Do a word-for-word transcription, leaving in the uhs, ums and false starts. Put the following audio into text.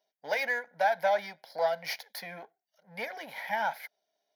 Later, that value plunged to nearly half.